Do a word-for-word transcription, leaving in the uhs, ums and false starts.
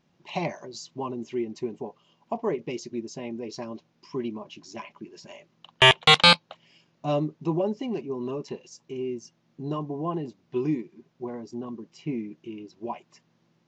pairs, one and three and two and four, operate basically the same. They sound pretty much exactly the same. Um, the one thing that you'll notice is number one is blue, whereas number two is white.